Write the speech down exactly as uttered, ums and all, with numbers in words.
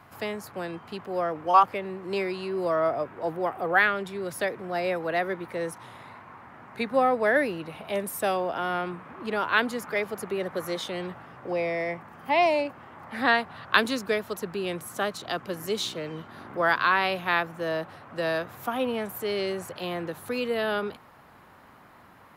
offense when people are walking near you or, or, or around you a certain way or whatever, because people are worried. And so, um, you know, I'm just grateful to be in a position where, hey, hi, I'm just grateful to be in such a position where I have the, the finances and the freedom